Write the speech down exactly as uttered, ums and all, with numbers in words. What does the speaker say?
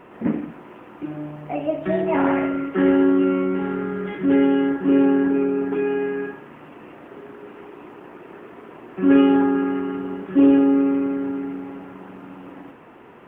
There's a guitar.